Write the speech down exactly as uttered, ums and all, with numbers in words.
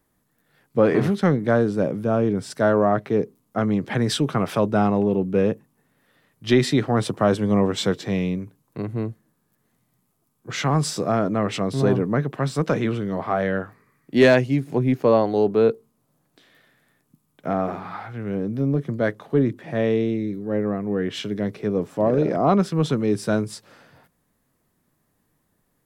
But mm-hmm. if we're talking guys that valued and skyrocket, I mean, Penny Sewell kind of fell down a little bit. J C Horn surprised me going over Surtain. Mm-hmm. Rashawn, uh, not Rashawn Slater. Mm-hmm. Micah Parsons, I thought he was going to go higher. Yeah, he he fell down a little bit. Uh, and then looking back, Kwity Paye right around where he should have gone. Caleb Farley. Yeah. Honestly, must have made sense.